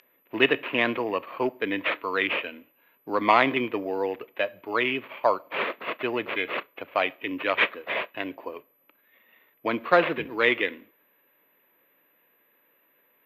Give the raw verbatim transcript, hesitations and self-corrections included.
lit a candle of hope and inspiration, reminding the world that brave hearts still exist to fight injustice, end quote. When President Reagan